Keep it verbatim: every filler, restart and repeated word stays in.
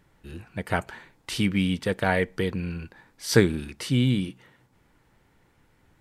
นะครับทีวีจะกลายเป็นสื่อที่